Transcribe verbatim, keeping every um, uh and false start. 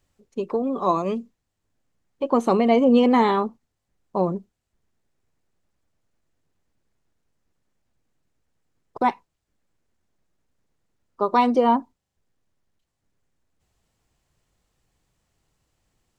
Thì cũng ổn. Thế cuộc sống bên đấy thì như thế nào? Ổn. Quen, có quen chưa?